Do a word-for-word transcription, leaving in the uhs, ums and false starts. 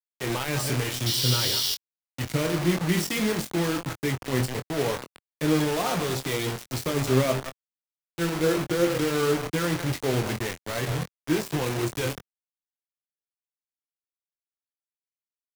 in my estimation, tonight. Because we, we've seen him score big points before, and in a lot of those games, the Suns are up. They're they're they're they're, they're in control of the game, right? This one was just